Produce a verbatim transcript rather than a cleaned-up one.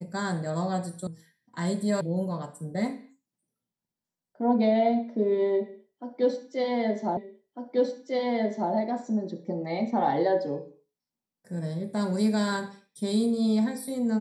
약간 여러 가지 좀 아이디어 모은 것 같은데? 그러게, 그 학교 숙제 잘 학교 숙제 잘 해갔으면 좋겠네. 잘 알려줘. 그래, 일단 우리가 개인이 할 수 있는